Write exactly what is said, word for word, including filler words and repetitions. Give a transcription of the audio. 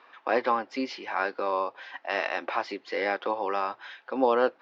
或者當係支持下一個誒誒、呃、拍攝者啊都好啦。咁我覺得